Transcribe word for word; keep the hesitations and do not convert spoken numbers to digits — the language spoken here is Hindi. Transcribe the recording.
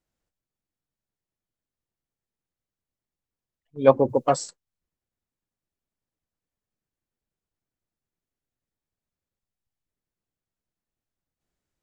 लोगों को पास।